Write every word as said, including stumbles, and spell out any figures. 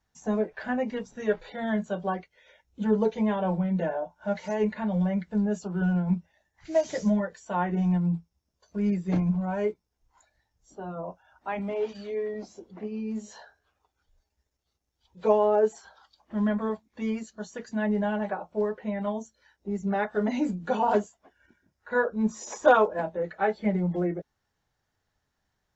So it kind of gives the appearance of like you're looking out a window, okay, and kind of lengthen this room, make it more exciting and pleasing, right? So I may use these gauze, remember these for six ninety-nine? I got four panels. These macrame gauze curtains, so epic. I can't even believe it.